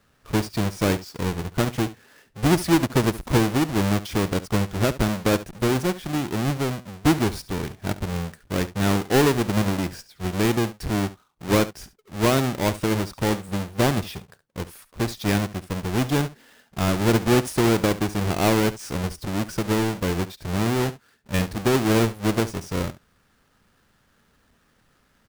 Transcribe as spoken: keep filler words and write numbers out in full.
hosting sites all over the country. This year, because of COVID, we're not sure that's going to happen, but there is actually an even bigger story happening right now all over the Middle East related to what one author has called the vanishing of Christianity from the region. Uh, we had a great story about this in Haaretz almost two weeks ago by Rich Tenorio, and today we have with us as a